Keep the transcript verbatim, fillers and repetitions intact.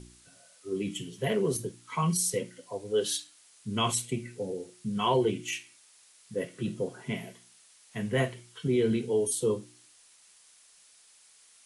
uh, religions. That was the concept of this Gnostic or knowledge that people had. And that clearly also